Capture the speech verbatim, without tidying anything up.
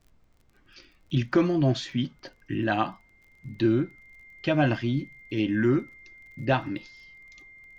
Il commande ensuite la de cavalerie et le d'armée.